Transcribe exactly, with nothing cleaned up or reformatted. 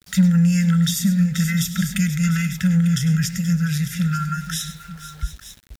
testimonien el seu interès per aquest dialecte molts investigadors i filòlegs.